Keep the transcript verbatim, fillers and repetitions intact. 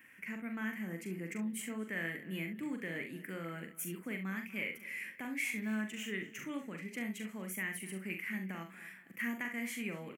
Cabramatta 的这个中秋的年度的一个集会 market， 当时呢就是出了火车站之后下去就可以看到，它大概是有